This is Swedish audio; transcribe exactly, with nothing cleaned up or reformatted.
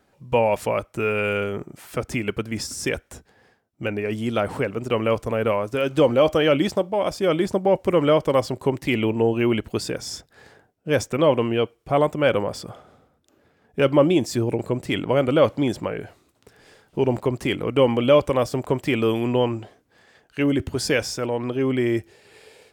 bara för att uh, få till det på ett visst sätt. Men jag gillar själv inte de låtarna idag. De, de låtarna, jag lyssnar bara, alltså jag lyssnar bara på de låtarna som kom till under en rolig process. Resten av dem, jag pallar inte med dem alltså. Ja, man minns ju hur de kom till. Varenda låt minns man ju hur de kom till. Och de låtarna som kom till under en rolig process eller en rolig